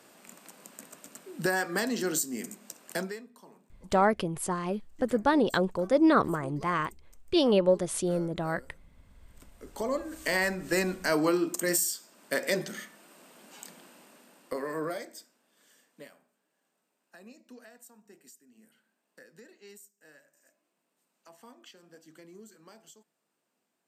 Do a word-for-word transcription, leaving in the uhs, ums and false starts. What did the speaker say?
the manager's name, and then colon. Dark inside, but the bunny uncle did not mind that, being able to see in the dark. Colon, and then I will press uh, enter. All right? Now, I need to add some text in here. Uh, there is uh, a function that you can use in Microsoft.